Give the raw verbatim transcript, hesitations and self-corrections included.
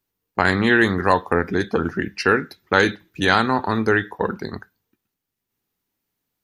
Pioneering rocker Little Richard played piano on the recording.